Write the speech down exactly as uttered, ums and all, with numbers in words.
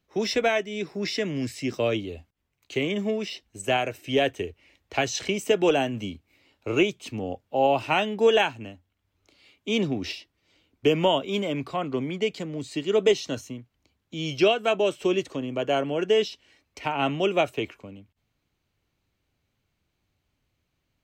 هوش بعدی هوش موسیقاییه که این هوش ظرفیت تشخیص بلندی، ریتم و آهنگ و لحنه. این هوش به ما این امکان رو میده که موسیقی رو بشناسیم، ایجاد و باز تولید کنیم و در موردش تأمل و فکر کنیم.